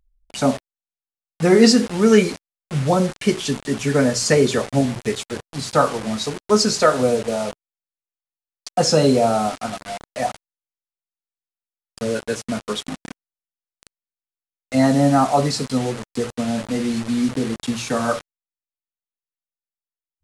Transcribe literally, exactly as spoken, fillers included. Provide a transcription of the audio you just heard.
So there isn't really one pitch that, that you're going to say is your home pitch, but you start with one. So let's just start with, uh, let's say, uh, I don't know, F. So that, that's my first one. And then I'll, I'll do something a little bit different. Maybe E, go to G sharp.